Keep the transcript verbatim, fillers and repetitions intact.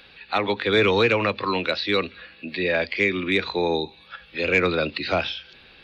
algo que ver o era una prolongación de aquel viejo guerrero del antifaz.